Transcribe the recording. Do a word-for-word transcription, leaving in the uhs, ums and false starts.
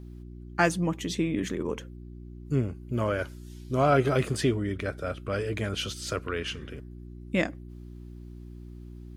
as much as he usually would. Mm, no, yeah. No, I, I can see where you'd get that, but I, again, it's just a separation thing. Yeah.